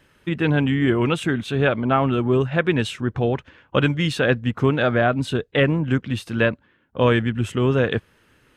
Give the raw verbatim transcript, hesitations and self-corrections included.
i den her nye undersøgelse her med navnet World Happiness Report, og den viser, at vi kun er verdens anden lykkeligste land, og vi blev slået af